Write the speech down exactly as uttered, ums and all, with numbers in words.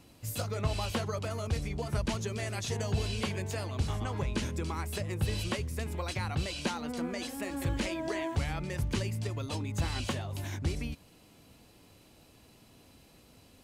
Sucking on my cerebellum. If he was a puncher, man, I shoulda wouldn't even tell him. No wait, do my sentences make sense? Well, I gotta make dollars to make sense and pay rent. Where I misplaced it will only time tells. Maybe